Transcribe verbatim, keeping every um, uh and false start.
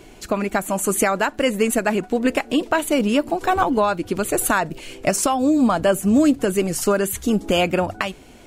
de Comunicação Social da Presidência da República em parceria com o Canal Gov, que você sabe, é só uma das muitas emissoras que integram a